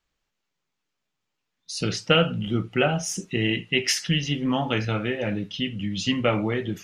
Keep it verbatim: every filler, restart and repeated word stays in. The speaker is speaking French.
Ce stade de place est exclusivement réservé à l'équipe du Zimbabwe de football.